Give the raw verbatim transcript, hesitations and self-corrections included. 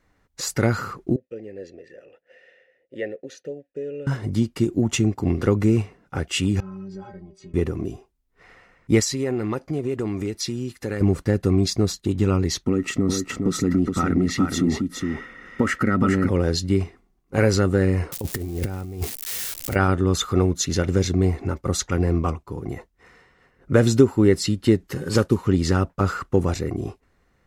Strach úplně nezmizel. Jen ustoupil díky účinkům drogy a číhá za hranicí vědomí. Je si jen matně vědom věcí, které mu v této místnosti dělali společnost posledních pár měsíců. Poškrábané holé zdi, rezavé okenní rámy, prádlo schnoucí za dveřmi na proskleném balkóně. Ve vzduchu je cítit zatuchlý zápach po vaření.